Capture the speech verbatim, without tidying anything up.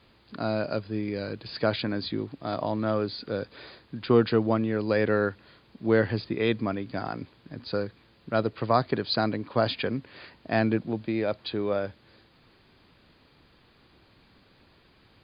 uh, of the uh, discussion, as you uh, all know, is uh, Georgia one year later, where has the aid money gone? It's a rather provocative sounding question, and it will be up to uh,